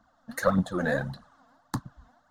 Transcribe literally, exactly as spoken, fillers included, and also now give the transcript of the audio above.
come to an end.